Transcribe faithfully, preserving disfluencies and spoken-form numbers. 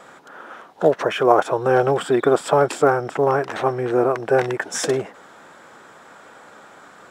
all pressure light on there, and also you've got a side stand light. If I move that up and down you can see